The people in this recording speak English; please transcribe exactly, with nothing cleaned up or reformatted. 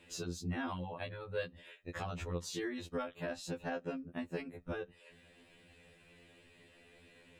Says now. I know that the College World Series broadcasts have had them, I think, but